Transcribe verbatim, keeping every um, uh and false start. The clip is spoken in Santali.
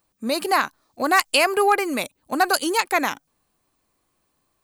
ᱢᱮᱜᱷᱱᱟ, ᱚᱱᱟ ᱮᱢ ᱨᱩᱣᱟᱹᱲᱟᱹᱧ ᱢᱮ ᱾ ᱚᱱᱟ ᱫᱚ ᱤᱧᱟᱜ ᱠᱟᱱᱟ !